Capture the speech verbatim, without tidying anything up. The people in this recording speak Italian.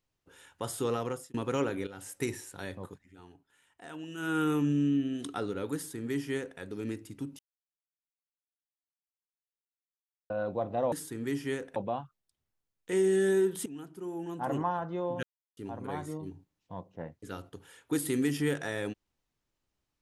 Passo alla prossima parola che è la stessa, ecco, Ok. diciamo. È un... ehm, allora, questo invece è dove metti tutti... Eh, Questo invece è... guardaroba? eh, sì, un altro, un altro nome. Armadio? Bravissimo, Armadio? bravissimo. Ok. Esatto. Questo invece è